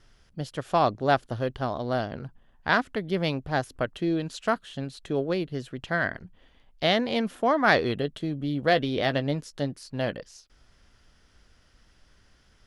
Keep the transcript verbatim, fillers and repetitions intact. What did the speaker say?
Mister Fogg left the hotel alone, after giving Passepartout instructions to await his return, and inform Aouda to be ready at an instant's notice.